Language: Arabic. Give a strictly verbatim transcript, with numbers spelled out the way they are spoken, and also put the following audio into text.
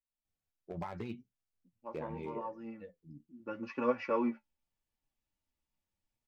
وبعدين؟ والله يعني العظيم ده مشكلة وحشة أوي.